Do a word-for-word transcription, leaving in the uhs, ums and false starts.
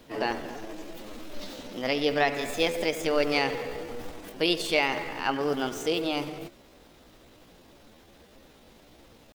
Да. Дорогие братья и сестры, сегодня притча о блудном сыне.